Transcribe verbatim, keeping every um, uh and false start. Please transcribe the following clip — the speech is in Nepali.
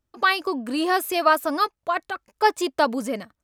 तपाईँको गृह सेवासँग पटक्क चित्त बुझेन।